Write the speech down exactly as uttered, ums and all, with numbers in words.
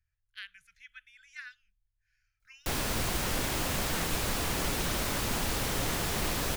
อ่านหนังสือพิมพ์วันนี้หรือยังรู้